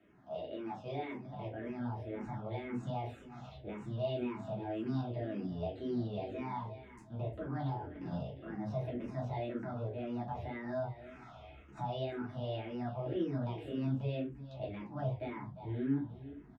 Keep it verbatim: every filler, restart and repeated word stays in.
eh, en la ciudad. Recordemos las ambulancias, las sirenas, el movimiento, y de aquí y de allá. Después, bueno, eh, cuando ya se empezó a saber un poco qué había pasado, sabíamos que había ocurrido un accidente en la cuesta, ¿sí?